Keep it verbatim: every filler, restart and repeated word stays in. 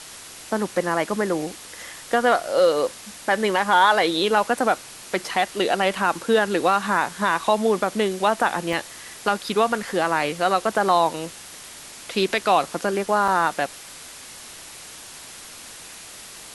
สรุปเป็นอะไรก็ไม่รู้ก็จะแบบเออแป๊บหนึ่งนะคะอะไรอย่างนี้เราก็จะแบบไปแชทหรืออะไรถามเพื่อนหรือว่าหาหาข้อมูลแป๊บหนึ่งว่าจากอันเนี้ยเราคิดว่ามันคืออะไรแล้วเราก็จะลองทรีไปก่อนเขาจะเรียกว่าแบบ